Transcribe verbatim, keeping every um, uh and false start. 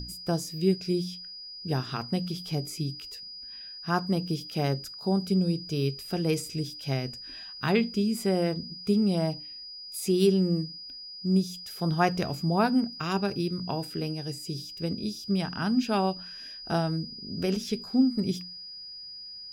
dass wirklich ja, Hartnäckigkeit siegt. Hartnäckigkeit, Kontinuität, Verlässlichkeit, all diese Dinge zählen nicht von heute auf morgen, aber eben auf längere Sicht. Wenn ich mir anschaue, ähm, welche Kunden ich